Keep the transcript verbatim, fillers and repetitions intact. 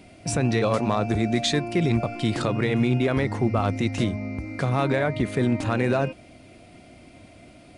संजय और माधुरी दीक्षित की लिंकअप की खबरें मीडिया में खूब आती थी। कहा गया कि फिल्म थानेदार